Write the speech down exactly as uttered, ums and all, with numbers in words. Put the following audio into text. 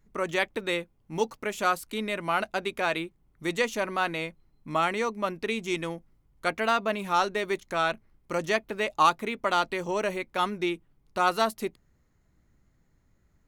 project ਦੇ ਮੁੱਖ ਪ੍ਰਸ਼ਾਸਕੀ ਨਿਰਮਾਣ ਅਧਿਕਾਰੀ ਵਿਜੈ ਸ਼ਰਮਾ ਨੇ ਮਾਣਯੋਗ ਮੰਤਰੀ ਜੀ ਨੂੰ ਕਟੜਾ ਬਨਿਹਾਲ ਦੇ ਵਿਚਕਾਰ ਪ੍ਰਾਜੈਕਟ ਦੇ ਆਖਰੀ ਪੜਾਅ 'ਤੇ ਹੋ ਰਹੇ ਕੰਮ ਦੀ ਤਾਜ਼ਾ ਸਥਿਤੀ